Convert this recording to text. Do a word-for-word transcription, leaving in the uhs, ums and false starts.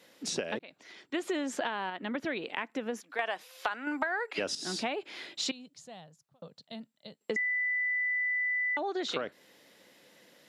Say. Okay. This is uh, number three, activist Greta Thunberg. Yes. Okay. She says, quote, and it is, how old is she? Correct.